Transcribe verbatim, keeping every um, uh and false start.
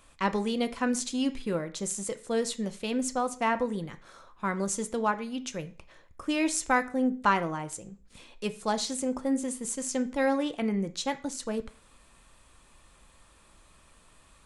Abilena comes to you pure, just as it flows from the famous wells of Abilena. Harmless is the water you drink, clear, sparkling, vitalizing. It flushes and cleanses the system thoroughly and in the gentlest way.